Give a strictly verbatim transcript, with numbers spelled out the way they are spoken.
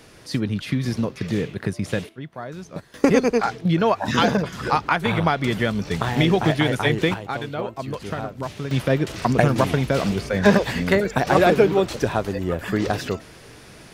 to, and he chooses not to do it because he said free prizes. I, you know what? I, I, I think it might be a German thing. I, Mihawk was doing I, the same I, thing. I, I, I don't know. I'm not trying have... to ruffle any feathers. I'm not trying to ruffle any feathers. I'm just saying. Okay, I, I, I don't want you to have any uh, free astral